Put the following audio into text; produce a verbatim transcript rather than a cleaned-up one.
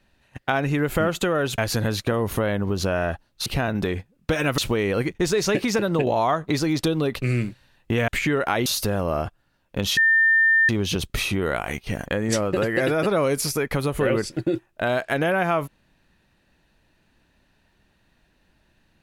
And he refers to her as, as in his girlfriend was uh, Candy, but in a way. Like it's, it's like he's in a noir. He's like he's doing like, mm. yeah, pure ice Stella, and she, she was just pure eye candy. And you know, like I, I don't know, it's just it comes up very weird. Uh, and then I have.